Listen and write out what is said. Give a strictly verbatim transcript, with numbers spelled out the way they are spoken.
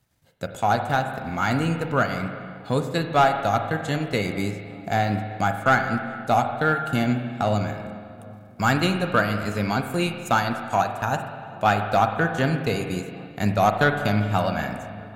the podcast Minding the Brain, hosted by Doctor Jim Davies and my friend, Doctor Kim Helleman. Minding the Brain is a monthly science podcast by Doctor Jim Davies and Doctor Kim Helleman.